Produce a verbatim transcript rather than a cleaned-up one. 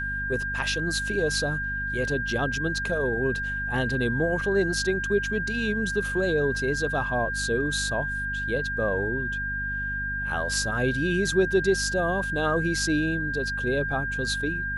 with passions fiercer, yet a judgment cold, and an immortal instinct which redeems the frailties of a heart so soft yet bold. Alcides with the distaff now he seemed at Cleopatra's feet,